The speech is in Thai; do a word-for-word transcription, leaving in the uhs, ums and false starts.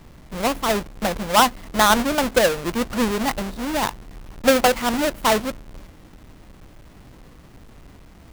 หรือว่าไฟหมายถึงว่าน้ำที่มันเจิ่งอยู่ที่พื้นน่ะไอ้เหี้ยมึงไปทำให้ไฟที่